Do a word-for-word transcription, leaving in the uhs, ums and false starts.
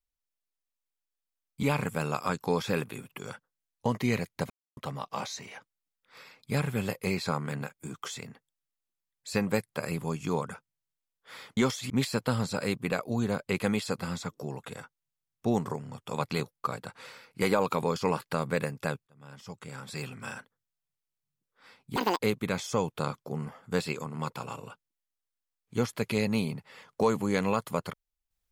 Järvellä aikoo selviytyä. On tiedettävä muutama asia. Järvelle ei saa mennä yksin. Sen vettä ei voi juoda. Jos missä tahansa ei pidä uida eikä missä tahansa kulkea. Puunrungot ovat liukkaita ja jalka voi solahtaa veden täyttämään sokeaan silmään. Järvelle ei pidä soutaa, kun vesi on matalalla. Jos tekee niin, koivujen latvat